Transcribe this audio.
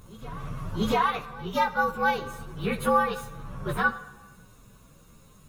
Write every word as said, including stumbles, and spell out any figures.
You got it. You got it. You got both ways. Your choice. With hump.